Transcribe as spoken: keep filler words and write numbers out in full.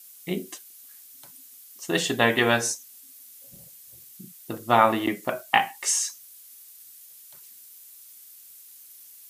eight. So this should now give us the value for x.